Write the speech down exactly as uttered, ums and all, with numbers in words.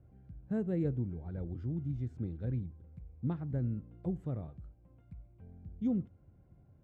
هذا يدل على وجود جسم غريب، معدن أو فراغ. يمكن